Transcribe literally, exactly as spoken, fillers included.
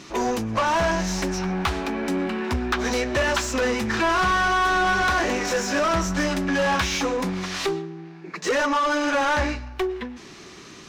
упасть в небесный край, где звезды пляшут. Где мой рай?